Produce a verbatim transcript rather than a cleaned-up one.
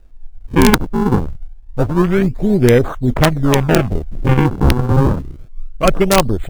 If you read through this, you come to a number. What's the number,